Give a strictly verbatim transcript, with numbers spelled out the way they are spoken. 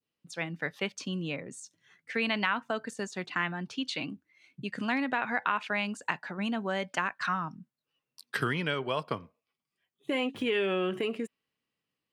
ran for fifteen years. Karina now focuses her time on teaching. You can learn about her offerings at karina wood dot com. Karina, welcome. Thank you. Thank you.